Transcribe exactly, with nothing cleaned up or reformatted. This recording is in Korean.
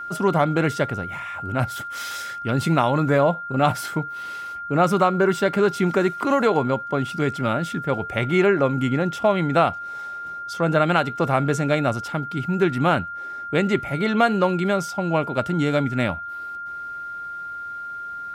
은하수로 담배를 시작해서 야 은하수 연식 나오는데요. 은하수 은하수 담배로 시작해서 지금까지 끊으려고 몇 번 시도했지만 실패하고 백 일을 넘기기는 처음입니다. 술 한잔하면 아직도 담배 생각이 나서 참기 힘들지만 왠지 백 일만 넘기면 성공할 것 같은 예감이 드네요.